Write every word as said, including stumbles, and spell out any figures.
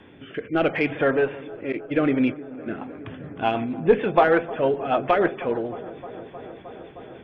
not a paid service. It, you don't even need to know. Um, this is virus, to, uh, virus totals.